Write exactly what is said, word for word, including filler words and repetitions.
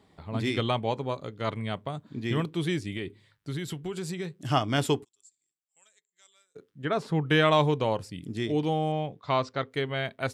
ਹਾਲਾਂਕਿ ਗੱਲਾਂ ਬਹੁਤ ਕਰਨੀਆਂ ਆਪਾਂ। ਹੁਣ ਤੁਸੀਂ ਸੀਗੇ, ਤੁਸੀਂ ਸੁੱਪੂ 'ਚ ਸੀਗੇ? ਹਾਂ, ਮੈਂ ਸੁੱਪੂ। ਹੁਣ ਇੱਕ ਗੱਲ, ਜਿਹੜਾ ਸੋਡੇ ਵਾਲਾ ਉਹ ਦੌਰ ਸੀ, ਉਦੋਂ ਖਾਸ ਕਰਕੇ ਮੈਂ ਇਸ